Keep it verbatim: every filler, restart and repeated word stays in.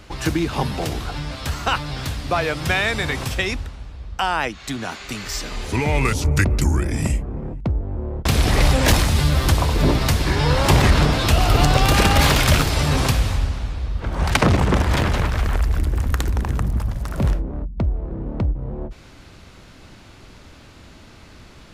To be humbled. Ha! By a man in a cape? I do not think so. Flawless victory.